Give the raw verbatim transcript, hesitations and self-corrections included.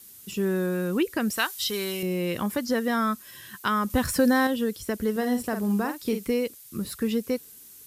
Je... Oui, comme ça. J'ai... En fait, j'avais un, un personnage qui s'appelait Vanessa la Bomba, qui était ce que j'étais